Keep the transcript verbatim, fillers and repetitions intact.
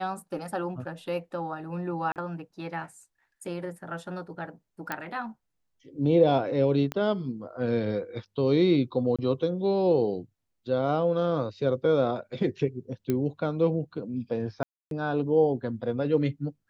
¿Tenés algún proyecto o algún lugar donde quieras seguir desarrollando tu, car- tu carrera? Mira, eh, ahorita mm, eh, estoy, como yo tengo ya una cierta edad, este, estoy buscando, busca- pensar en algo que emprenda yo mismo.